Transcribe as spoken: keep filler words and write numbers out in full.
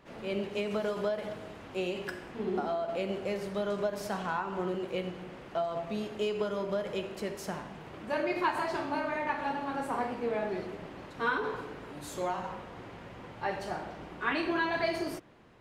N A बरोबर एक, N S बरोबर सहा, म्हणून एन पी ए बरोबर एक छेद सहा. जर मी फासा शंभर वेळा टाकला तर मला सहा किती वेळा मिळते? हां सोळा. अच्छा. आणि कुणाला काही सुच